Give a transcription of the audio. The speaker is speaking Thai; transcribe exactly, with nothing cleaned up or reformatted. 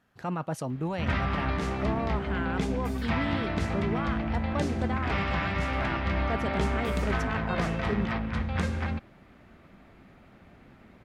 เข้ามาผสมด้วยนะครับก็หาพวกกีวีหรือว่าแอปเปิ้ลก็ได้นะคะก็จะทำให้รสชาติอร่อยขึ้น